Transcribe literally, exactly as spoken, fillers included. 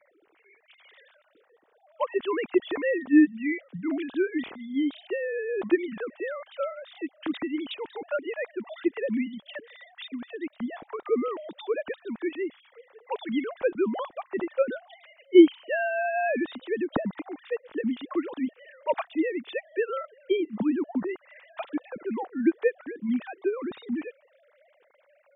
C'est sur l'exceptionnel de du douze juillet deux mille vingt et un. Toutes ces émissions sont indirectes pour traiter la musique. Puisque vous savez qu'il y a un point commun entre la personne que j'ai, entre guillemets, en face de moi par téléphone, et ça, le situé de Cannes, c'est qu'on fait la musique aujourd'hui, en particulier avec Jacques Perrin et Bruno Couvet, parce que simplement le peuple migrateur, le signe de la vie.